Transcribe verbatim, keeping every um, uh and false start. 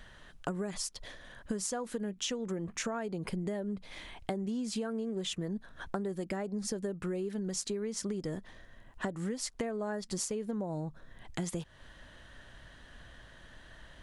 Arrest, herself and her children tried and condemned, and these young Englishmen, under the guidance of their brave and mysterious leader, had risked their lives to save them all, as they